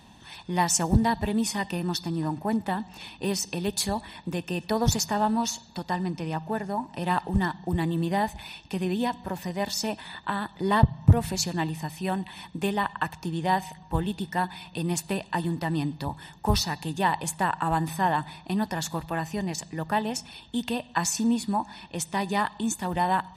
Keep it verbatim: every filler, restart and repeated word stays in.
La segunda premisa que hemos tenido en cuenta es el hecho de que todos estábamos totalmente de acuerdo, era una unanimidad que debía procederse a la profesionalización de la actividad política en este ayuntamiento, cosa que ya está avanzada en otras corporaciones locales y que asimismo está ya instaurada